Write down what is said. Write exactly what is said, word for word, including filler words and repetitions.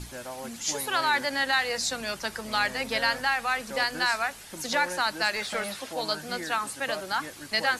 Şu sıralarda neler yaşanıyor takımlarda? Gelenler var, gidenler var. Sıcak saatler yaşıyoruz futbol adına, transfer adına. Neden